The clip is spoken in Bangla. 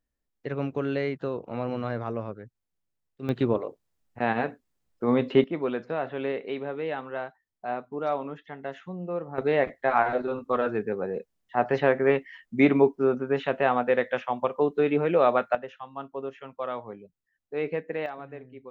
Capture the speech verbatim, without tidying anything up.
এরকম করলেই তো আমার মনে হয় ভালো হবে। তুমি কি বলো? হ্যাঁ, তুমি ঠিকই বলেছো। আসলে এইভাবেই আমরা আহ, পুরা অনুষ্ঠানটা সুন্দরভাবে একটা আয়োজন করা যেতে পারে। সাথে সাথে বীর মুক্তিযোদ্ধাদের সাথে আমাদের একটা সম্পর্কও তৈরি হইলো, আবার তাদের সম্মান প্রদর্শন করাও হইলো। তো এই ক্ষেত্রে আমাদের হুম। কি